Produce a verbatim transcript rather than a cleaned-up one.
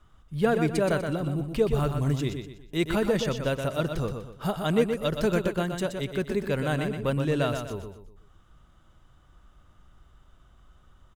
या विचारातला मुख्य भाग म्हणजे एखाद्या शब्दाचा अर्थ हा अनेक अर्थघटकांच्या एकत्रीकरणाने बनलेला असतो.